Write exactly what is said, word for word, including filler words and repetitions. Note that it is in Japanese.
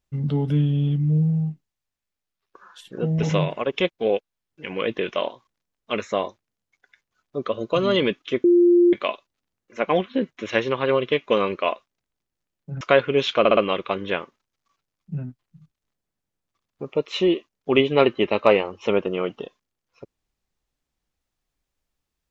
どれも、だってそう、さ、あれ結構、いやもう得てるだわ。あれさ、なんか他のアニうん、メって結構、なんか、坂本先生って最初の始まり結構なんか、うん、使い古しからのある感じやん。うん、やっぱち、オリジナリティ高いやん、すべてにおいて。